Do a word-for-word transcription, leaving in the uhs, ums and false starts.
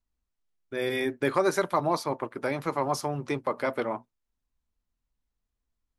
De- dejó de ser famoso porque también fue famoso un tiempo acá, pero